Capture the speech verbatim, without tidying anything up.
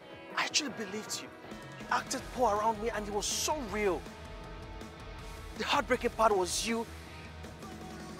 I actually believed you. You acted poor around me and it was so real. The heartbreaking part was you